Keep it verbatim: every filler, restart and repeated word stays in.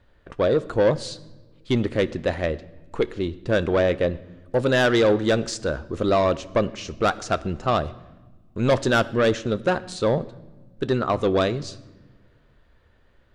Why, of course. He indicated the head, quickly turned away again, of an airy old youngster with a large bunch of black satin tie. Not in admiration of that sort, but in other ways.